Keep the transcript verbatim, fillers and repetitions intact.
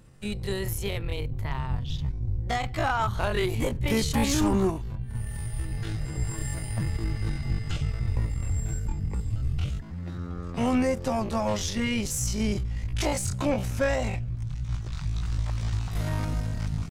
du deuxième étage. D'accord. Allez, dépêchons-nous. Dépêchons-nous. On est en danger ici. Qu'est-ce qu'on fait ?